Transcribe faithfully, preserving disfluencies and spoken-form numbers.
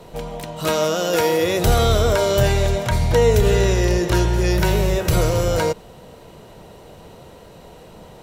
हाय हाय तेरे दुख ने